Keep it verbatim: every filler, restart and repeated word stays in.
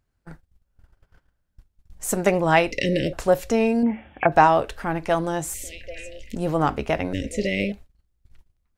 something light and uplifting about chronic illness, you will not be getting that today.